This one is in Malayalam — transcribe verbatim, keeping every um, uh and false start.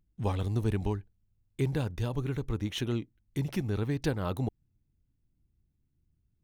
വളർന്നുവരുമ്പോൾ എന്റെ അധ്യാപകരുടെ പ്രതീക്ഷകൾ എനിക്ക് നിറവേറ്റാനാകുമോ?